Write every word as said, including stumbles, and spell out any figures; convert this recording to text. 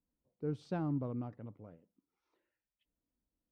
There's sound, but I'm not going to play it.